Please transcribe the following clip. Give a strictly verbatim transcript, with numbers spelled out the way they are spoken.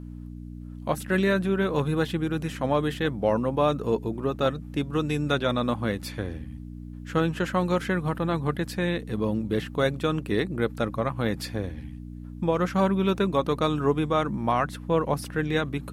Australia জুড়ে অভিবাসী বিরোধী সমাবেশে বর্ণবাদ ও উগ্রতার তীব্র নিন্দা জানানো হয়েছে। সহিংস সংঘর্ষের ঘটনা ঘটেছে এবং বেশ কয়েকজনকে গ্রেপ্তার করা হয়েছে। বড় শহরগুলোতে গতকাল রবিবার মার্চ ফর অস্ট্রেলিয়া বিক্ষোভ